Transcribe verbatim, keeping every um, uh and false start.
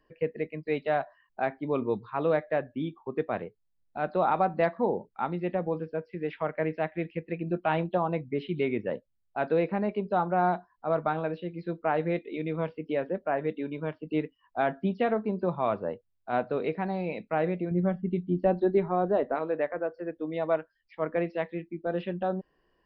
ক্ষেত্রে কিন্তু এটা আহ, কি বলবো ভালো একটা দিক হতে পারে। আহ, তো আবার দেখো, আমি যেটা বলতে চাচ্ছি যে সরকারি চাকরির ক্ষেত্রে কিন্তু টাইমটা অনেক বেশি লেগে যায়। আহ, তো এখানে কিন্তু আমরা আবার বাংলাদেশে কিছু প্রাইভেট ইউনিভার্সিটি আছে, প্রাইভেট ইউনিভার্সিটির টিচারও কিন্তু হওয়া যায়। আহ, তো এখানে প্রাইভেট ইউনিভার্সিটির টিচার যদি হওয়া যায় তাহলে দেখা যাচ্ছে যে তুমি আবার সরকারি চাকরির প্রিপারেশনটাও